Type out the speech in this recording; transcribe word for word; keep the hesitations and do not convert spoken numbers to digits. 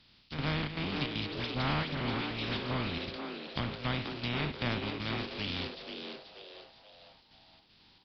Byddai fi gyd yn dda iawn i addoli, ond wnaeth neb feddwl mewn pryd.